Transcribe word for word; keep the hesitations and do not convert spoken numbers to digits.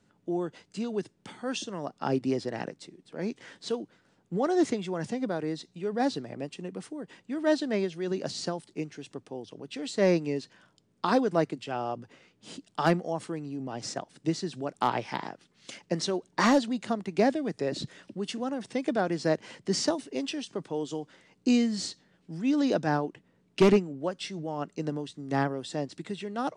or deal with personal ideas and attitudes, right? So one of the things you want to think about is your resume. I mentioned it before. Your resume is really a self-interest proposal. What you're saying is, I would like a job. I'm offering you myself. This is what I have. And so as we come together with this, what you want to think about is that the self-interest proposal is really about getting what you want in the most narrow sense, because you're not